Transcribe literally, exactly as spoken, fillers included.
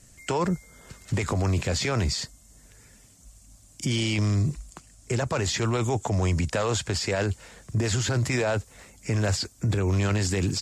director de comunicaciones. Y él apareció luego como invitado especial de su santidad en las reuniones del